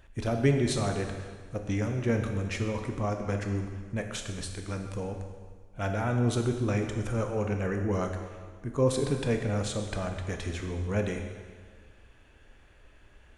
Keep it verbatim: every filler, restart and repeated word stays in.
It had been decided that the young gentleman should occupy the bedroom next to Mister Glenthorpe, and Anne was a bit late with her ordinary work because it had taken her some time to get his room ready.